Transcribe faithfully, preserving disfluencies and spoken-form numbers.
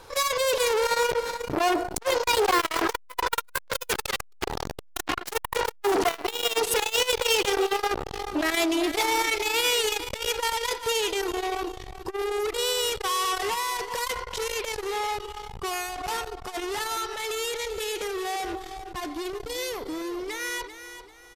கொல்லாமல் இருந்திடுவோம், பகிர்ந்து உண்ண